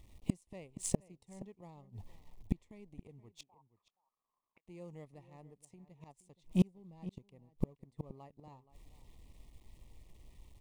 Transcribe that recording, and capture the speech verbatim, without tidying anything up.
His face, as he turned it round, betrayed the inward shock. The owner of the hand that seemed to have such evil magic in it broke into a light laugh.